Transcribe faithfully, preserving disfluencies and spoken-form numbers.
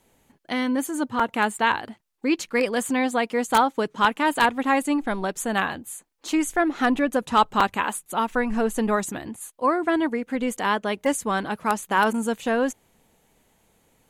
And this is a podcast ad. Reach great listeners like yourself with podcast advertising from Libsyn Ads. Choose from hundreds of top podcasts offering host endorsements, or run a reproduced ad like this one across thousands of shows